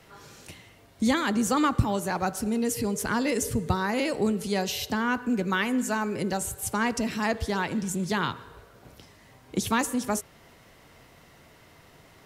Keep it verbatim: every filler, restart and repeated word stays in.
Ja, die Sommerpause, aber zumindest für uns alle, ist vorbei und wir starten gemeinsam in das zweite Halbjahr in diesem Jahr. Ich weiß nicht, was